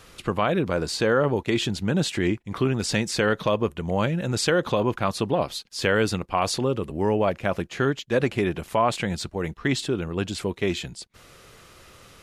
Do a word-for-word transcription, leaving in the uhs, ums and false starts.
It's provided by the Serra Vocations Ministry, including the Saint Sarah Club of Des Moines and the Sarah Club of Council Bluffs. Serra is an apostolate of the Worldwide Catholic Church dedicated to fostering and supporting priesthood and religious vocations.